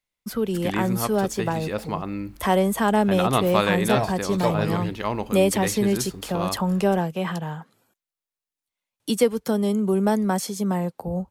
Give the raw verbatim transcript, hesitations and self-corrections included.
소리에 gelesen habe, 안수하지 tatsächlich erstmal 말고 an 다른 einen 사람의 anderen 죄에 Fall erinnert, der 간섭하지 uns allen 말며 wahrscheinlich auch noch im 내 자신을 Gedächtnis ist, und 지켜 zwar 정결하게 하라. 이제부터는 물만 마시지 말고